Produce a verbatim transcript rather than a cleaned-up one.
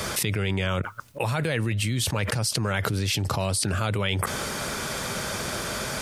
figuring out, well, how do I reduce my customer acquisition cost and how do I increase